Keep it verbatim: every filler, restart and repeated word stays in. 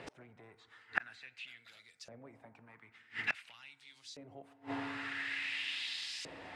three dates. And I said to you and Greg at the time, what are you thinking, maybe a five you were saying, hopefully?